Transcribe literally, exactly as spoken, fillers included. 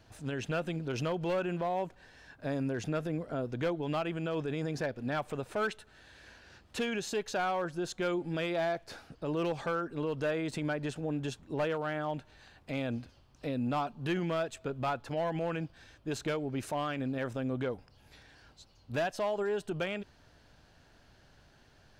There's nothing, there's no blood involved, and there's nothing, uh, the goat will not even know that anything's happened. Now for the first two to six hours, this goat may act a little hurt, a little dazed. He may just want to just lay around and and not do much, but by tomorrow morning, this goat will be fine and everything will go. That's all there is to bandage.